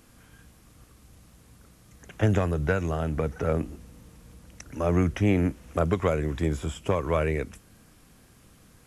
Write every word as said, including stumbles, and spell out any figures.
Depends on the deadline, but um, my routine, my book writing routine is to start writing at